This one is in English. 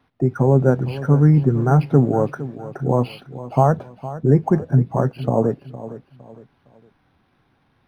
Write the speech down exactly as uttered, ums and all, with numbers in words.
They call the discovery the masterwork. It was part liquid and part solid.